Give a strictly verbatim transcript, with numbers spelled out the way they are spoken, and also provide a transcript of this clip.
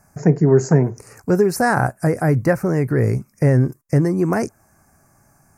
I think you were saying. Well, there's that. I, I definitely agree. And and then you might